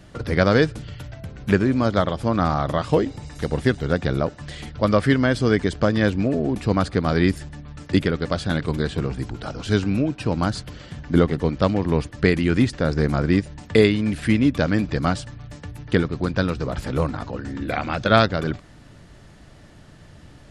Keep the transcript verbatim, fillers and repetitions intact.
Porque cada vez le doy más la razón a Rajoy, que por cierto es de aquí al lado, cuando afirma eso de que España es mucho más que Madrid y que lo que pasa en el Congreso de los Diputados es mucho más de lo que contamos los periodistas de Madrid e infinitamente más que lo que cuentan los de Barcelona, con la matraca del